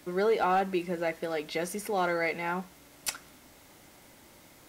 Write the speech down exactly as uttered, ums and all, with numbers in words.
Really odd because I feel like Jessie Slaughter right now.